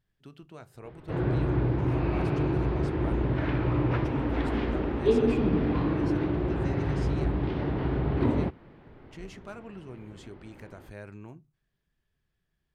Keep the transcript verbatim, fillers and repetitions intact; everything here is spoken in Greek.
τούτου του ανθρώπου τον οποίο μας και να μας πάντα και μέσα στην διαδικασία. Και έχει πάρα πολλούς γονιούς οι οποίοι καταφέρνουν